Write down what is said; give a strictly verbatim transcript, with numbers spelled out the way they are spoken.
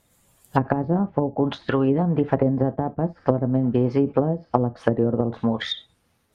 La casa fou construïda amb diferents etapes clarament visibles a l'exterior dels murs.